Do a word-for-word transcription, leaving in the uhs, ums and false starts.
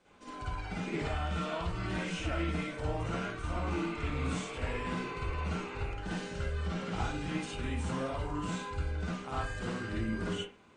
He had on a shiny quarter crown in his tail, and he'd sleep for hours after he was